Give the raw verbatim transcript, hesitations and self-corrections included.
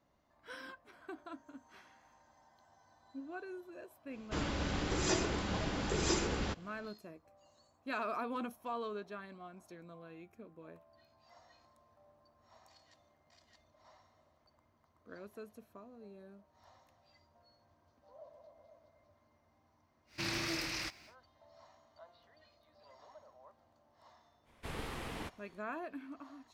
What is this thing? Milotech. Yeah, I want to follow the giant monster in the lake. Oh boy. Bro says to follow you. Like that? Oh,